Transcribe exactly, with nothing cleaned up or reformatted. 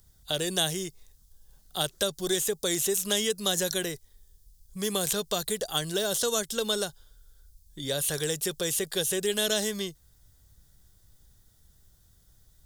अरे नाही, आत्ता पुरेसे पैसेच नाहीयेत माझ्याकडे. मी माझं पाकीट आणलंय असं वाटलं मला. या सगळ्याचे पैसे कसे देणार आहे मी?